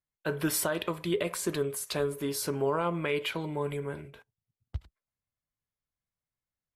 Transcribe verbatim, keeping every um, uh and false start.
At the site of the accident stands the Samora Machel Monument.